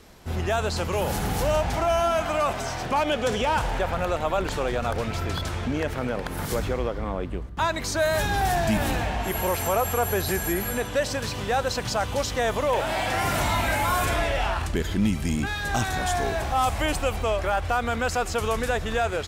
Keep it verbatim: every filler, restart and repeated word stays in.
Χιλιάδες ευρώ. Ο πρόεδρος! Πάμε, παιδιά! Ποια φανέλα θα βάλεις τώρα για να αγωνιστείς? Μία φανέλα, του Αχαιρώτα Καναλακιού. Άνοιξε! Τι? Η προσφορά του τραπεζίτη είναι τέσσερις χιλιάδες εξακόσια ευρώ. Παιχνίδι άχαστο. Απίστευτο! Κρατάμε μέσα τις εβδομήντα χιλιάδες.